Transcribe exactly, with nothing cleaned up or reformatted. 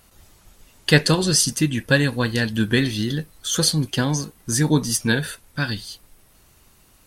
quatorze cité du Palais Royal de Belleville, soixante-quinze, zéro dix-neuf, Paris